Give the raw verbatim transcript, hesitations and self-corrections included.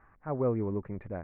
how well you are looking today.